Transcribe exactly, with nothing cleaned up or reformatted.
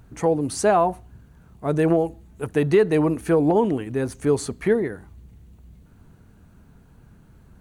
control themselves, or they won't, if they did, they wouldn't feel lonely, they'd feel superior.